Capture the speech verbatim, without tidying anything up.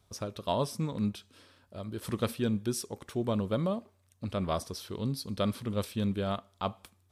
ist halt draußen und ähm, wir fotografieren bis Oktober, November und dann war es das für uns. Und dann fotografieren wir ab